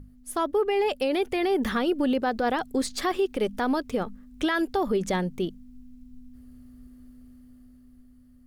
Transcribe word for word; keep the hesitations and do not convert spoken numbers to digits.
ସବୁବେଳେ ଏଣେତେଣେ ଧାଇଁ ବୁଲିବା ଦ୍ୱାରା ଉତ୍ସାହୀ କ୍ରେତା ମଧ୍ୟ କ୍ଳାନ୍ତ ହୋଇଯାନ୍ତି ।